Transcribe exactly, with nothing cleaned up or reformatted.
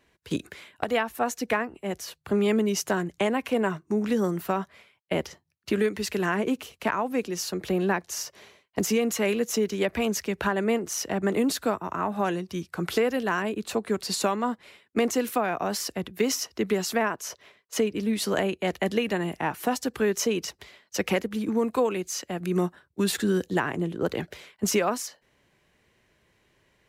P. Og det er første gang, at premierministeren anerkender muligheden for, at de olympiske lege ikke kan afvikles som planlagt. Han siger i en tale til det japanske parlament, at man ønsker at afholde de komplette lege i Tokyo til sommer, men tilføjer også, at hvis det bliver svært, set i lyset af, at atleterne er første prioritet, så kan det blive uundgåeligt, at vi må udskyde legene, lyder det. Han siger også,